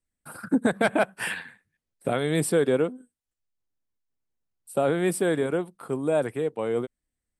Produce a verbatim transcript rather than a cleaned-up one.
Samimi söylüyorum. Samimi söylüyorum. Kıllı erkeğe bayılıyorum.